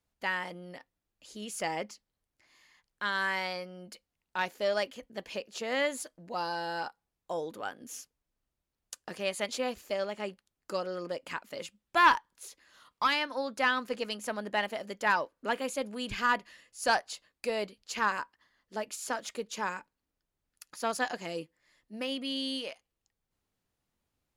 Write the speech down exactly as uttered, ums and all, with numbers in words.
than he said. And I feel like the pictures were old ones. Okay, essentially I feel like I got a little bit catfish, but I am all down for giving someone the benefit of the doubt. Like I said, we'd had such good chat. Like, such good chat. So I was like, okay, maybe